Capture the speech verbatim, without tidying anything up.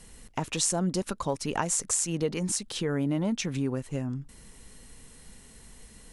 After some difficulty, I succeeded in securing an interview with him.